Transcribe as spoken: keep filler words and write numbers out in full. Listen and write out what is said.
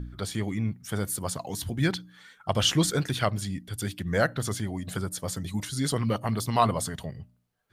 das heroinversetzte Wasser ausprobiert, aber schlussendlich haben sie tatsächlich gemerkt, dass das heroinversetzte Wasser nicht gut für sie ist und haben haben das normale Wasser getrunken.